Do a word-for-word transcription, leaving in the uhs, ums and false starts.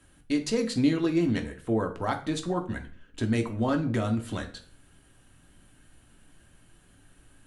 It takes nearly a minute for a practiced workman to make one gun flint.